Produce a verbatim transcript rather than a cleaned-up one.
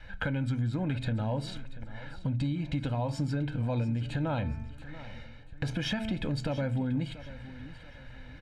können sowieso nicht hinaus und die, die draußen sind, wollen nicht hinein. Es beschäftigt uns dabei wohl nicht,